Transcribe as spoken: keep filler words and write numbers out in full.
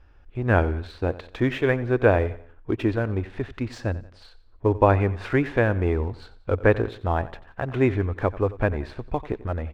He knows that two shillings a day, which is only fifty cents, will buy him three fair meals, a bed at night, and leave him a couple of pennies for pocket money.